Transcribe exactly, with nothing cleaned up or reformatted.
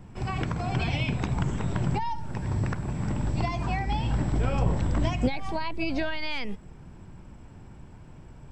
You guys join in. Go! You guys hear me? No. Next, Next lap you join in.